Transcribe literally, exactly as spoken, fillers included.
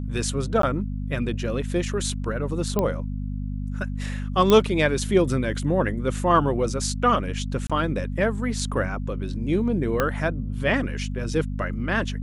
This was done, and the jellyfish were spread over the soil. On looking at his fields the next morning, the farmer was astonished to find that every scrap of his new manure had vanished as if by magic.